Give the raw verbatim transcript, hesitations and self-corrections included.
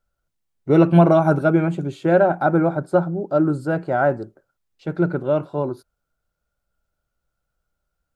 بيقول لك مره واحد غبي ماشي في الشارع، قابل واحد صاحبه قال له ازيك يا عادل، شكلك اتغير خالص.